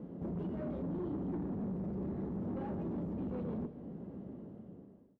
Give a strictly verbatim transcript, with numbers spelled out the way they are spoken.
bigger than me. God is bigger than me.